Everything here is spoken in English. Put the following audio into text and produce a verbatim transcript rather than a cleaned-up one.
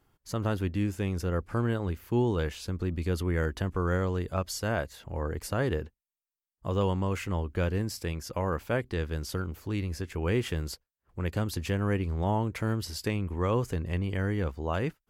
Sometimes we do things that are permanently foolish simply because we are temporarily upset or excited. Although emotional gut instincts are effective in certain fleeting situations, when it comes to generating long-term sustained growth in any area of life,